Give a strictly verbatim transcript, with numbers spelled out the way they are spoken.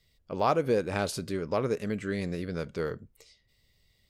a lot of it has to do, a lot of the imagery and the, even the, the